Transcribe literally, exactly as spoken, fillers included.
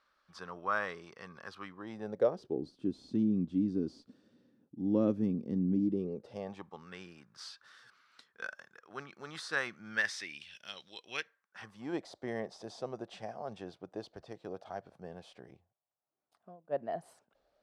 in a way, and as we read in the Gospels, just seeing Jesus loving and meeting tangible needs. Uh, when you, when you say messy, uh, what, what have you experienced as some of the challenges with this particular type of ministry? Oh, goodness.